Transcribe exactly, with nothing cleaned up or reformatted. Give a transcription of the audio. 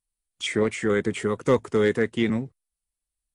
Чё, чё это, чё, кто, кто это кинул?